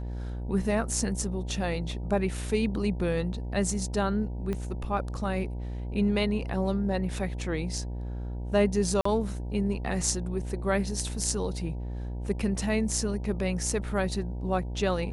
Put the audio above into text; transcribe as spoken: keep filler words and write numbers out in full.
without sensible change, but if feebly burned, as is done with the pipe clay in many alum manufactories, they dissolve in the acid with the greatest facility, the contained silica being separated like jelly